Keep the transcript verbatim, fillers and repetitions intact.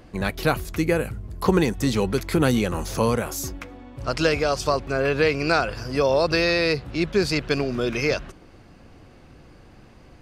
kraftigare kommer inte jobbet kunna genomföras. Att lägga asfalt när det regnar, ja det är i princip en omöjlighet.